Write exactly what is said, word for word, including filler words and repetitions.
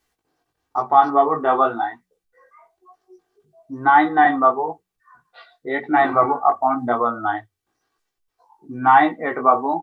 upon Babu double nine, nine nine Babu eight nine Babu upon double nine, nine eight Babu